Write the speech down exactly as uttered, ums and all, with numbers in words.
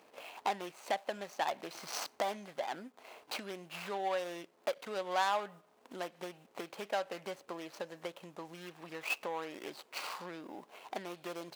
and they set them aside. They suspend them to enjoy, to allow, like they, they take out their disbelief so that they can believe your story is true, and they get into